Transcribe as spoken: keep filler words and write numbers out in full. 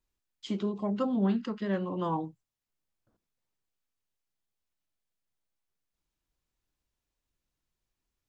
Título conta muito, querendo ou não.